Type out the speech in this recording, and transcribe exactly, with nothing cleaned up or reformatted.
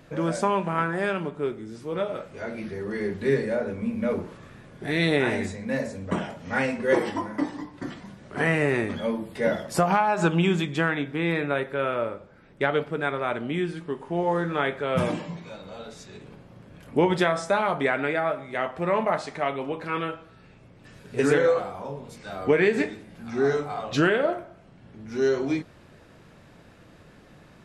Doing songs behind the animal cookies. That's what up. Y'all get that real deal. Y'all let me know. Man. I ain't seen that since about ninth grade, man. Man. No cap. So how has the music journey been? Like, uh, y'all been putting out a lot of music, recording, like, uh. We got a lot of shit. What would y'all style be? I know y'all y'all put on by Chicago. What kind of is drill? It, our own style. What is it? Drill. Drill? Drill. We